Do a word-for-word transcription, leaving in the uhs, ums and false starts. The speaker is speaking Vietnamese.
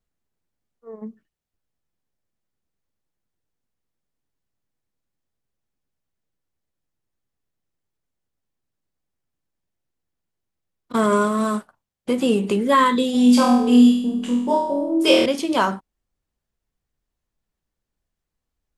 Ừ. À, thế thì tính ra đi trong đi Trung Quốc cũng tiện đấy chứ nhở?